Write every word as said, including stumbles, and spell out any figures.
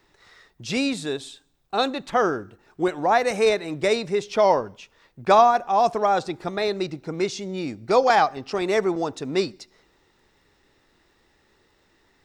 Jesus, undeterred, went right ahead and gave His charge. God authorized and commanded me to commission you. Go out and train everyone to meet